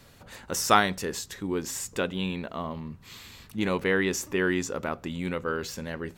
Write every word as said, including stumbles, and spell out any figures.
a scientist who was studying, um, you know, various theories about the universe and everything.